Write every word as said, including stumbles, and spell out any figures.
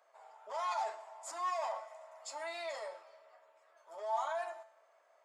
One, two, three, one.